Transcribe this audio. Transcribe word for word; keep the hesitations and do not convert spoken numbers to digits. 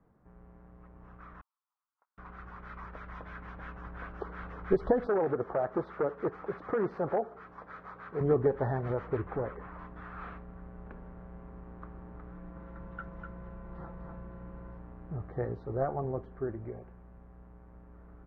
This takes a little bit of practice, but it, it's pretty simple, and you'll get the hang of it pretty quick. Okay, so that one looks pretty good.